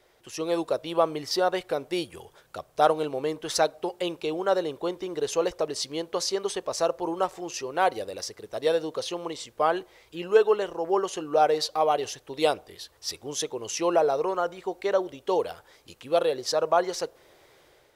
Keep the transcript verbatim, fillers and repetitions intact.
Institución Educativa Mircea de Escantillo captaron el momento exacto en que una delincuente ingresó al establecimiento haciéndose pasar por una funcionaria de la Secretaría de Educación Municipal y luego les robó los celulares a varios estudiantes. Según se conoció, la ladrona dijo que era auditora y que iba a realizar varias actividades.